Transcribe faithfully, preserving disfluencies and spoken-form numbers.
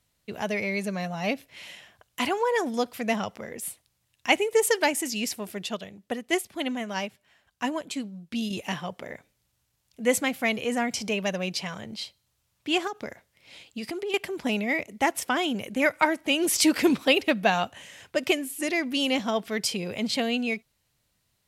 to other areas of my life, I don't want to look for the helpers. I think this advice is useful for children, but at this point in my life, I want to be a helper. This, my friend, is our Today by the Way challenge. Be a helper. You can be a complainer. That's fine. There are things to complain about, but consider being a helper too and showing your